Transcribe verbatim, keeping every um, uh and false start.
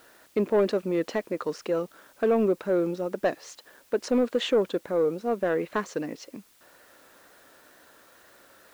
In point of mere technical skill, her longer poems are the best, but some of the shorter poems are very fascinating.